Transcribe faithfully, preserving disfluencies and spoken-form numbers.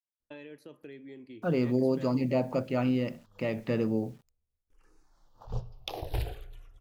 Pirates of Caribbean की अरे Jack वो जॉनी स्पैरो। डेप का क्या ही है, कैरेक्टर है वो।